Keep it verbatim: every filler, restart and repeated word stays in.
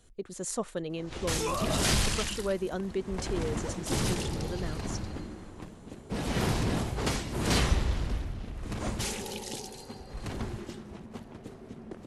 It was a softening employment to brush away the unbidden tears as Missus Hilton had announced.